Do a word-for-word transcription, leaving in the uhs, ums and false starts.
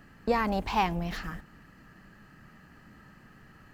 ยานี้แพงไหมคะ